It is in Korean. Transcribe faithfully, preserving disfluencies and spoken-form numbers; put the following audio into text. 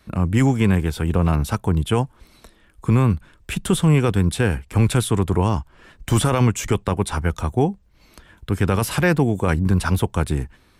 미국인에게서 일어난 사건이죠. 그는 피투성이가 된 채 경찰서로 들어와 두 사람을 죽였다고 자백하고 또 게다가 살해 도구가 있는 장소까지